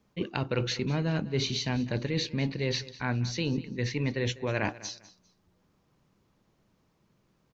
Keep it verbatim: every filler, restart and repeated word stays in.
aproximada de seixanta-tres metres amb cinc decímetres quadrats.